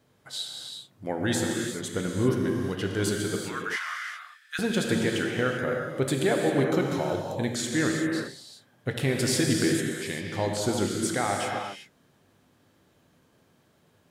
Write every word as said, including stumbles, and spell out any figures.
More recently, there's been a movement in which a visit to the barbershop isn't just to get your hair cut, but to get what we could call an experience. A Kansas City-based chain called Scissors and Scotch